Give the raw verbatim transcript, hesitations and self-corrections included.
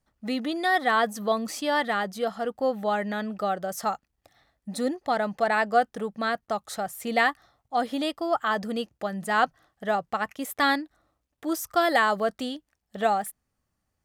विभिन्न राजवंशीय राज्यहरूको वर्णन गर्दछ, जुन परम्परागत रूपमा तक्षशिला, अहिलेको आधुनिक पन्जाब र पाकिस्तान, पुस्कलावती र